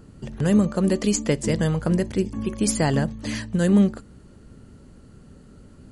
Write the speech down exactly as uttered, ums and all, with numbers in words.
Noi mâncăm de tristețe, noi mâncăm de plictiseală, noi mâncăm